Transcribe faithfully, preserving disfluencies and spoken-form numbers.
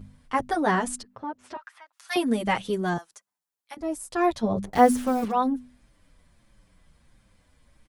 At the last, Klopstock said plainly that he loved, and I startled as for a wrong